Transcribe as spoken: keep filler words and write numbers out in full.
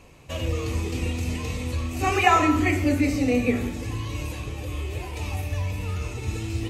Some of y'all in Chris position in here.